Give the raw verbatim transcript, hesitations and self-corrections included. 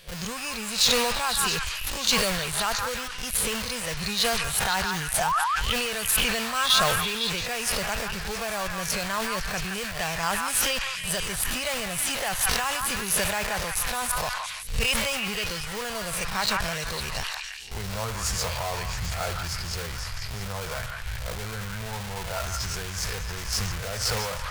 Drugi rizični lokaciji, vključitelno i zatvori i centri za грижа за стари лица. Премиерот Стивен Маршал вели дека исто така ќе побара од националниот кабинет да размисли за тестирање на сите австралици кои се враќаат од странство, пред да им биде дозволено да се качат на летовите. We know this is a highly contagious disease. We know that. Uh, we're learning more and more about this disease every single day. So uh,